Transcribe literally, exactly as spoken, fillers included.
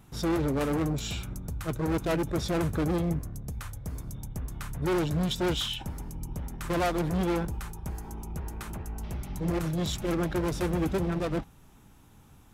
Sim, agora vamos aproveitar e passear um bocadinho, ver as vistas, falar da vida. Como eu disse, espero bem que a vossa vida tenha andado a